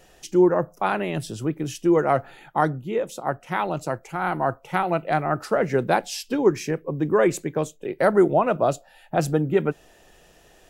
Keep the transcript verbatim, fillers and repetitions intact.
steward our finances. We can steward our, our gifts, our talents, our time, our talent, and our treasure. That's stewardship of the grace, because every one of us has been given